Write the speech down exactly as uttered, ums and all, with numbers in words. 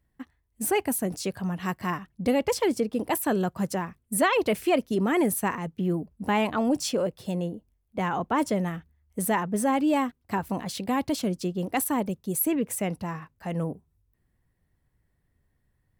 zai kasance kamar haka. Daga tashar jirgin ƙasar Lokoja za a yi tafiyar kimanin sa'a biyu bayan an wuce Okene da Obajana za a bi Zaria kafin a shiga tashar jirgin ƙasa da ke Civic Center Kano.